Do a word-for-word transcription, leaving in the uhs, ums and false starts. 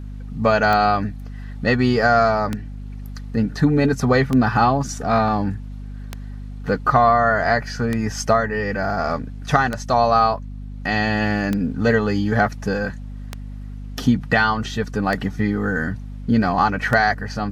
but um, maybe um, I think two minutes away from the house, um, the car actually started uh, trying to stall out, and literally you have to keep downshifting like if you were, you know, on a track or something.